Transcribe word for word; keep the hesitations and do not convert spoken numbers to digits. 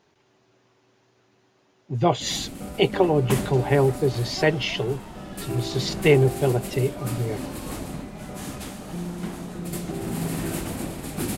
Thus, ecological health is essential to the sustainability of the Earth.